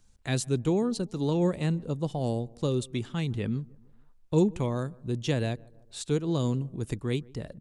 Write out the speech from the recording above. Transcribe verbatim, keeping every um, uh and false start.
As the doors at the lower end of the hall closed behind him, Otar the Jeddak stood alone with the great dead.